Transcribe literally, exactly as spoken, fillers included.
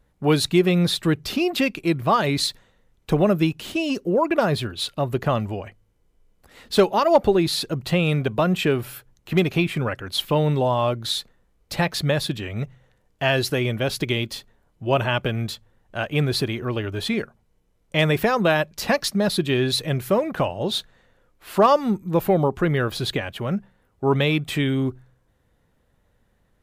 was giving strategic advice to one of the key organizers of the convoy. So Ottawa police obtained a bunch of communication records, phone logs, text messaging, as they investigate what happened uh, in the city earlier this year. And they found that text messages and phone calls from the former Premier of Saskatchewan were made to